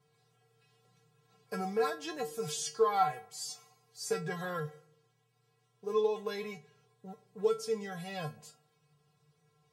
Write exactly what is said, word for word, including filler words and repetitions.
And imagine if the scribes said to her, little old lady, what's in your hand?